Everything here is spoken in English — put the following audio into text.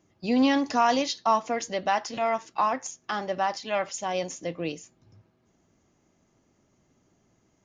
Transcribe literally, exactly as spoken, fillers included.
Union College offers the Bachelor of Arts and the Bachelor of Science degrees.